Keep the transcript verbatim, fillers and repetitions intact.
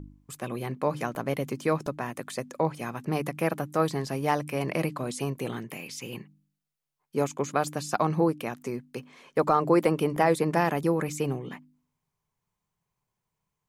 Keskustelujen pohjalta vedetyt johtopäätökset ohjaavat meitä kerta toisensa jälkeen erikoisiin tilanteisiin. Joskus vastassa on huikea tyyppi, joka on kuitenkin täysin väärä juuri sinulle.